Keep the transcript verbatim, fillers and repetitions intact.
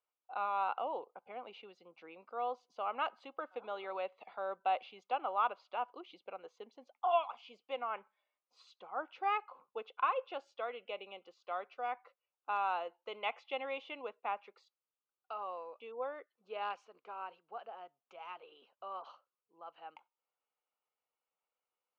Uh, oh, apparently she was in Dreamgirls. So I'm not super familiar with her, but she's done a lot of stuff. Ooh, she's been on The Simpsons. Oh, she's been on Star Trek, which I just started getting into Star Trek. Uh, The Next Generation with Patrick Oh, Stewart. Yes, and God, what a daddy. Ugh, love him.